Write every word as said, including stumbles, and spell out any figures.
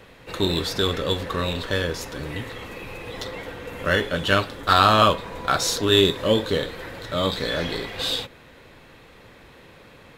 Cool, it's still the overgrown past thing. Right? I jumped. Oh, I slid. Okay. Okay, I get it.